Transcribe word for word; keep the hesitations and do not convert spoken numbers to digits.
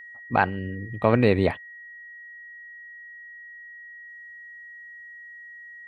Bạn có vấn đề gì à?